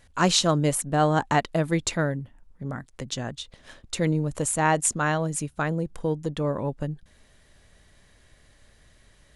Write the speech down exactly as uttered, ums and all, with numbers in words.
"I shall miss Bella at every turn," remarked the judge, turning with a sad smile as he finally pulled the door open.